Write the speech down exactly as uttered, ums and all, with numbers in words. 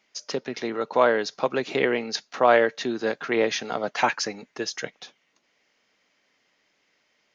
typically requires public hearings prior to the creation of a taxing district.